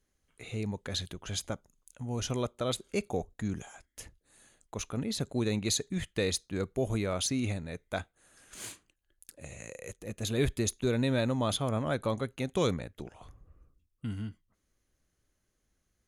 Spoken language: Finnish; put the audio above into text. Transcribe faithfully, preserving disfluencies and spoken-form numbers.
heimokäsityksestä voisi olla tällaiset ekokylät, koska niissä kuitenkin se yhteistyö pohjaa siihen, että, että, että sillä yhteistyöllä nimenomaan saadaan aikaan kaikkien toimeentuloa. Mm-hmm.